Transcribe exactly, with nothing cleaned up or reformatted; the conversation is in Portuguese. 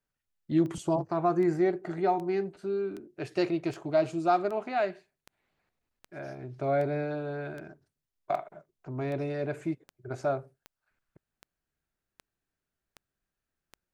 E o pessoal estava a dizer que realmente as técnicas que o gajo usava eram reais. Uh, então era... Pá, também era, era fixe, engraçado.